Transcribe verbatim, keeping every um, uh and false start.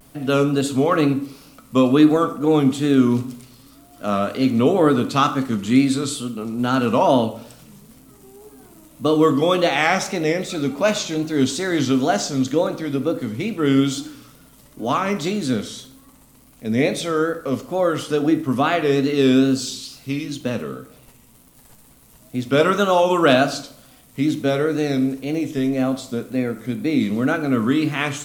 Done this morning, but we weren't going to uh, ignore the topic of Jesus, not at all. But we're going to ask and answer the question through a series of lessons going through the book of Hebrews, why Jesus? And the answer, of course, that we provided is He's better. He's better than all the rest. He's better than anything else that there could be. And we're not going to rehash